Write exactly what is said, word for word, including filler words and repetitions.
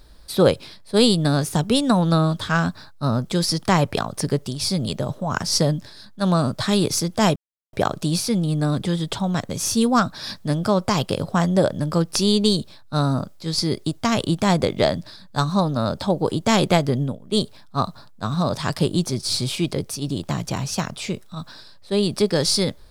岁，所以呢 Sabino 呢他呃就是代表这个迪士尼的化身，那么他也是代表迪士尼呢就是充满了希望，能够带给欢乐，能够激励呃就是一代一代的人，然后呢透过一代一代的努力啊、呃，然后他可以一直持续的激励大家下去啊，所以这个是